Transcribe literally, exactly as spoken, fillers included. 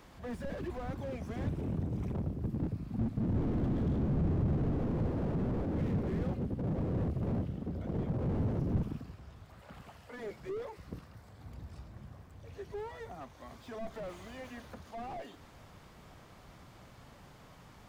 Mas ele vai com o vento. Prendeu. Prendeu. Que foi, rapaz? Tilapiazinha de pai.